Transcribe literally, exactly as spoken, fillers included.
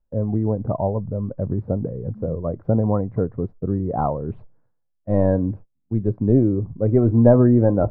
and we went to all of them every Sunday. And so, like, Sunday morning church was three hours. And we just knew, like, it was never even a